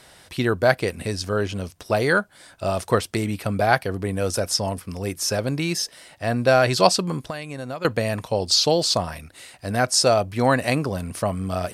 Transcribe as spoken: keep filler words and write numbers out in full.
Peter Beckett and his version of Player. Uh, of course, Baby Come Back. Everybody knows that song from the late seventies. And uh, he's also been playing in another band called Soul Sign. And that's uh, Bjorn Englund from uh,